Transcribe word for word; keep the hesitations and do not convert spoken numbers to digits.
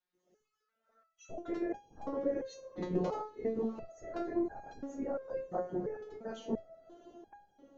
Sokere, aberats, eroa, edoa, zeraten garrantzia aipatu behar ditazu.